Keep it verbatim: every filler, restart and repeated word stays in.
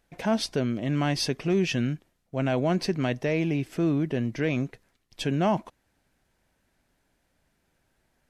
custom in my seclusion, when I wanted my daily food and drink, to knock.